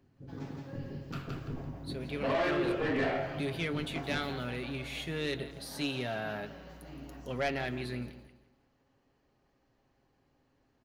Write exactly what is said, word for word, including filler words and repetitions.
So what you want to do here, once you download it, you should see, uh, well right now I'm using